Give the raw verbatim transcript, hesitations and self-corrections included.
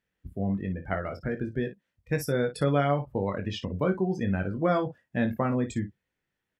performed in the Paradise Papers bit, Tessa Turlow for additional vocals in that as well, and finally to